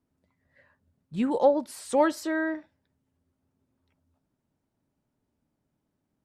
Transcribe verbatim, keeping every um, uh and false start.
You old sorcerer!